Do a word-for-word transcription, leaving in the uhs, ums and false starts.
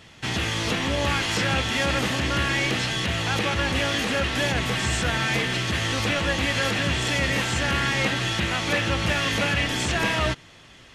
What a beautiful night. Upon the hill is a desert side. To feel the heat of the city side. A place of town but inside.